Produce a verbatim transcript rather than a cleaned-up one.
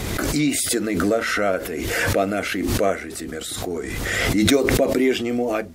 истинный глашатай по нашей пажити мирской. Идет по-прежнему